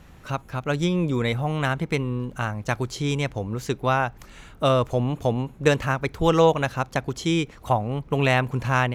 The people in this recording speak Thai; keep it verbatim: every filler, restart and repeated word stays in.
ครับครับแล้วยิ่งอยู่ในห้องน้ำที่เป็นอ่างจากุชิเนี่ยผมรู้สึกว่าเออผมผมเดินทางไปทั่วโลกนะครับจากุชิของโรงแรมคุณทาเนี่ย